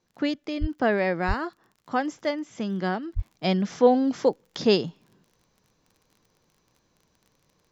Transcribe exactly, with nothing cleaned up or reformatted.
Quentin Pereira, Constance Singam and Foong Fook Kay